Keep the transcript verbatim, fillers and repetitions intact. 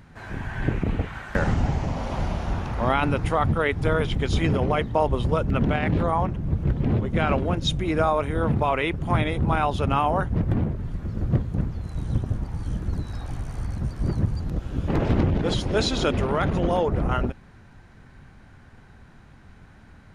We're on the truck right there. As you can see, the light bulb is lit in the background. We got a wind speed out here of about eight point eight miles an hour. This, this is a direct load on